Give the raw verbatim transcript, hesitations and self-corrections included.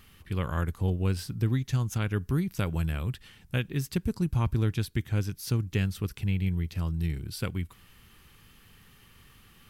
popular article was the Retail Insider brief that went out that is typically popular just because it's so dense with Canadian retail news that we've